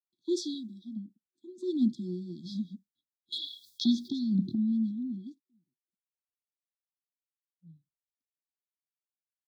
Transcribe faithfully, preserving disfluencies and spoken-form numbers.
사실 한 삼, 사 년 뒤에 비슷한 고민을 하나 했어요. 네.